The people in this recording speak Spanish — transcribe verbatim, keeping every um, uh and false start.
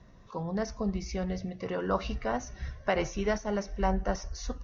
con unas condiciones meteorológicas parecidas a las plantas subtropicales.